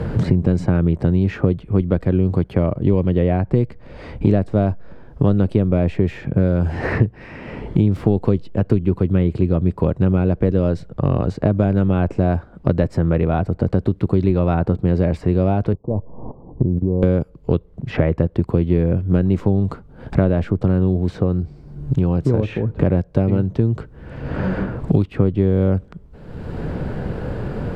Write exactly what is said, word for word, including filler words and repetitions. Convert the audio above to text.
szinten számítani is, hogy, hogy bekerülünk, hogyha jól megy a játék, illetve vannak ilyen belsős uh, infók, hogy hát tudjuk, hogy melyik liga mikor nem áll le. Például az, az e bé el nem állt le a decemberi váltottat. Tehát tudtuk, hogy liga váltott, mi az Erste liga váltottja. Így uh, ott sejtettük, hogy uh, menni fogunk. Ráadásul talán U huszonnyolcas kerettel mentünk. Úgyhogy uh,